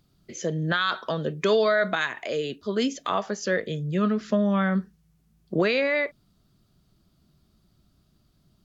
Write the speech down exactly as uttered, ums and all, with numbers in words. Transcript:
It's a knock on the door by a police officer in uniform. Where